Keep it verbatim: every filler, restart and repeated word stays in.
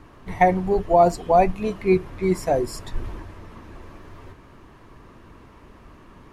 The handbook was widely criticized.